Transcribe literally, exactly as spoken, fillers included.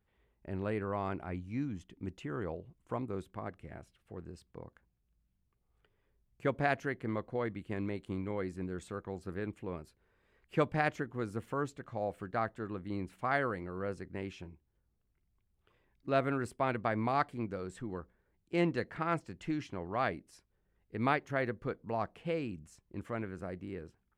And later on, I used material from those podcasts for this book. Kilpatrick and McCoy began making noise in their circles of influence. Kilpatrick was the first to call for Doctor Levine's firing or resignation. Levin responded by mocking those who were into constitutional rights and might try to put blockades in front of his ideas.